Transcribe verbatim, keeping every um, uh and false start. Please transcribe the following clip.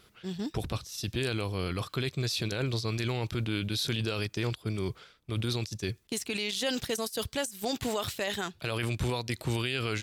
mmh. pour participer à leur, leur collecte nationale dans un élan un peu de, de solidarité entre nos, nos deux entités. Qu'est-ce que les jeunes présents sur place vont pouvoir faire ? Alors ils vont pouvoir découvrir